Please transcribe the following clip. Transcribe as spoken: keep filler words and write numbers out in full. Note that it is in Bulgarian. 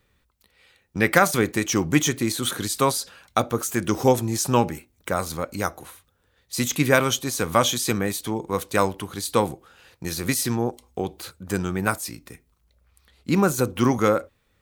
Не казвайте, че обичате Исус Христос, а пък сте духовни сноби, казва Яков. Всички вярващи са ваше семейство в тялото Христово, независимо от деноминациите. Има за друга